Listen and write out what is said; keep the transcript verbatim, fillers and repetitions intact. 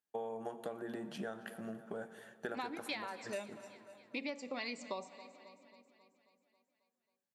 molto alle leggi anche comunque della Ma mi piattaforma stessa. piace, mi piace come risposta.